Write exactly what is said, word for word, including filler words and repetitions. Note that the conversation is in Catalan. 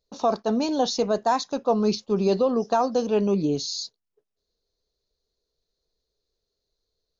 fortament la seva tasca com a historiador local de Granollers.